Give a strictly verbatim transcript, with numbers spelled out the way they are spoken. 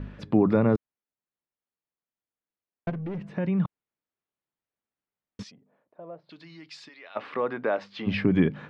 بردن در بهترین توسط یک سری افراد دستچین شده